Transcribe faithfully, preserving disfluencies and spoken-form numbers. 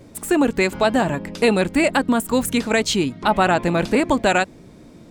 С эм эр тэ в подарок. эм эр тэ от московских врачей. Аппарат эм эр тэ полтора.